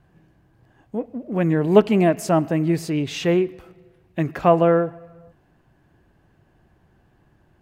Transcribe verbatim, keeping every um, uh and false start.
When you're looking at something, you see shape and color